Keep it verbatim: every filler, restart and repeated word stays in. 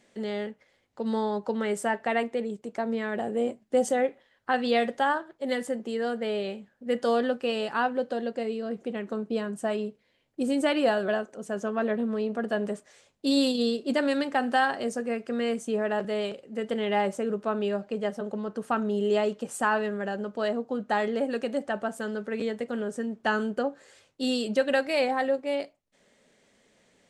tener como, como esa característica mía, ¿verdad? De, de ser abierta en el sentido de, de todo lo que hablo, todo lo que digo, inspirar confianza y, y sinceridad, ¿verdad? O sea, son valores muy importantes. Y, y también me encanta eso que, que me decís, ¿verdad? De, de tener a ese grupo de amigos que ya son como tu familia y que saben, ¿verdad? No puedes ocultarles lo que te está pasando porque ya te conocen tanto. Y yo creo que es algo que